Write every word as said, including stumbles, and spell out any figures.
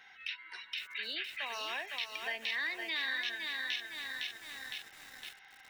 B for banana.